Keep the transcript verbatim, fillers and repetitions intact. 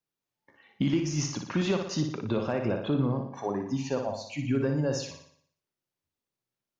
Il existe plusieurs types de règles à tenons pour les différents studios d'animation.